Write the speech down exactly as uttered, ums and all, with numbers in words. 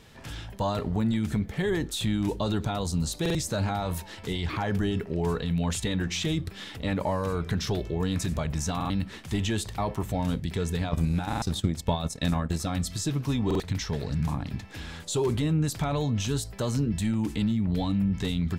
But when you compare it to other paddles in the space that have a hybrid or a more standard shape and are control oriented by design, they just outperform it because they have massive sweet spots and are designed specifically with control in mind. So again, this paddle just doesn't do any one thing